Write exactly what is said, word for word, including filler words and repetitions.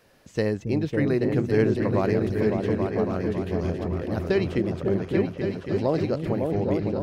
Says industry-leading converters providing up to thirty-two bit overkill. Now, thirty-two bits overkill, as long as you got twenty-four bit.